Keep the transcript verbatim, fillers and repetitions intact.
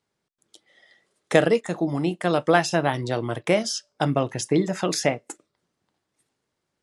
Carrer que comunica la plaça d'Àngel Marquès amb el castell de Falset.